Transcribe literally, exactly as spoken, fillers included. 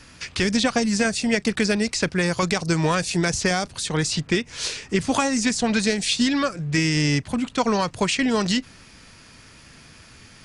qui avait déjà réalisé un film il y a quelques années qui s'appelait Regarde-moi, un film assez âpre sur les cités. Et pour réaliser son deuxième film, des producteurs l'ont approché, lui ont dit